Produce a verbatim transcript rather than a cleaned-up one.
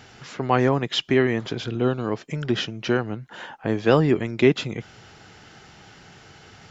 From my own experience as a learner of English and German, I value engaging